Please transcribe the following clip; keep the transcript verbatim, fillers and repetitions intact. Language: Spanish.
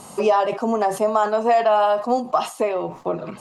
viajar como una semana, o sea, era como un paseo por